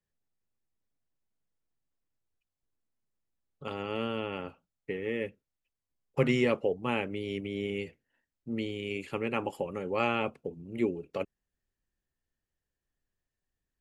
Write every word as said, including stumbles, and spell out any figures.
อ่าโอเคพอดีอะผมอะมีมีมีคำแนะนำมาขอหน่อยว่าผมอยู่ตอน